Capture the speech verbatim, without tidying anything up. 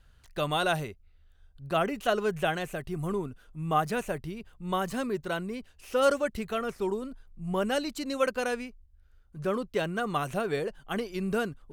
कमाल आहे! गाडी चालवत जाण्यासाठी म्हणून माझ्यासाठी माझ्या मित्रांनी सर्व ठिकाणं सोडून मनालीची निवड करावी. जणू त्यांना माझा वेळ आणि इंधन